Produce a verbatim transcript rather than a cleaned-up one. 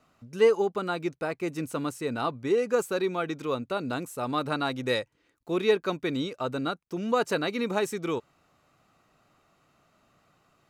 ಮೊದ್ಲೇ ಓಪನ್ ಆಗಿದ್ ಪ್ಯಾಕೇಜಿನ್ ಸಮಸ್ಯೆನ ಬೇಗ ಸರಿ ಮಾಡಿದ್ರು ಅಂತ ನಂಗ್ ಸಮಾಧಾನ ಆಗಿದೆ. ಕೊರಿಯರ್ ಕಂಪನಿ ಅದನ್ನ ತುಂಬಾ ಚೆನ್ನಾಗಿ ನಿಭಾಯ್ಸಿದ್ರು.